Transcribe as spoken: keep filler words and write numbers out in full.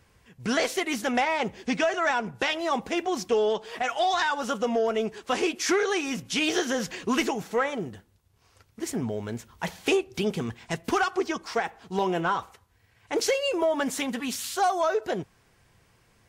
Blessed is the man who goes around banging on people's door at all hours of the morning, for he truly is Jesus' little friend. Listen, Mormons, I fair dinkum have put up with your crap long enough. And seeing you Mormons seem to be so open